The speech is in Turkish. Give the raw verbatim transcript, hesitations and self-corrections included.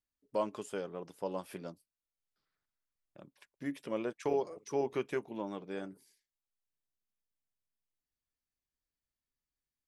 Banka soyarlardı falan filan. Yani büyük ihtimalle çoğu çoğu kötüye kullanırdı yani.